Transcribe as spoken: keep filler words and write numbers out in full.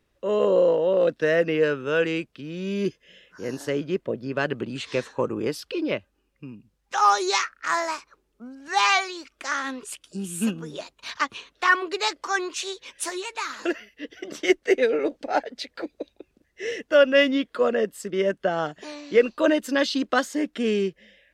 O, ten je veliký. Jen se jdi podívat blíž ke vchodu jeskyně. Hm. To je ale velikánský svět. A tam, kde končí, co je dál? Jdi ty hlupáčku. To není konec světa, jen konec naší paseky.